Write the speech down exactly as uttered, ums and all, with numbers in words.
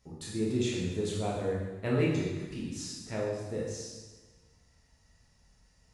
to the addition, this rather elegiac piece tells this.